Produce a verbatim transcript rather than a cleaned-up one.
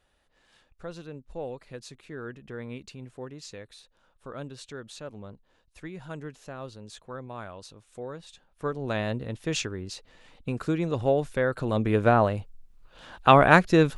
President Polk had secured during eighteen forty-six, for undisturbed settlement, three hundred thousand square miles of forest, fertile land, and fisheries, including the whole fair Columbia Valley. Our active